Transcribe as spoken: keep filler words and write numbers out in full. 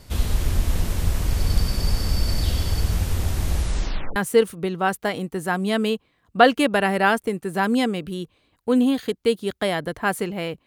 نہ صرف بالواسطہ انتظامیہ میں بلکہ براہ راست انتظامیہ میں بھی انہیں خطے کی قیادت حاصل ہے۔